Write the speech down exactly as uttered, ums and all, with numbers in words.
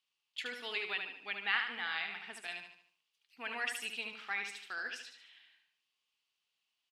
truthfully, when, when Matt and I, my husband, when we're seeking Christ first,